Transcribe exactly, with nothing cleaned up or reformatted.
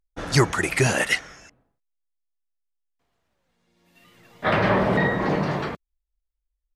You're pretty good.